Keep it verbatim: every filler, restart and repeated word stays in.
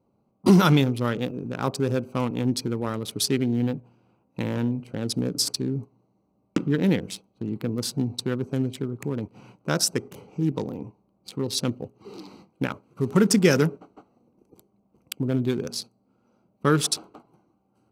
I mean, I'm sorry, in- out to the headphone into the wireless receiving unit and transmits to your in-ears, so you can listen to everything that you're recording. That's the cabling. It's real simple. Now, if we put it together, we're going to do this. First,